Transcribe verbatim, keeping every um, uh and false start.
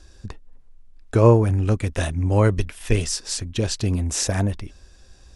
Go and look at that morbid face suggesting insanity.